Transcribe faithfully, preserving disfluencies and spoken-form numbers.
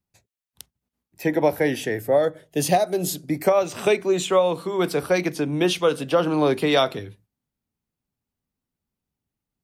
Tikabachei Shefar. This happens because Chayk L'Yisrael Hu, it's a Chayk, it's a Mishpat, it's a judgment like Yaakov.